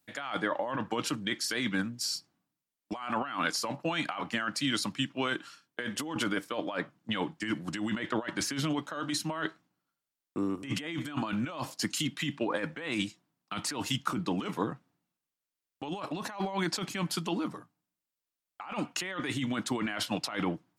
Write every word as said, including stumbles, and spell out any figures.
God, there aren't a bunch of Nick Sabans lying around. At some point, I would guarantee there's some people at, at Georgia that felt like, you know, did, did we make the right decision with Kirby Smart? Mm-hmm. He gave them enough to keep people at bay until he could deliver. But look, look how long it took him to deliver. I don't care that he went to a national title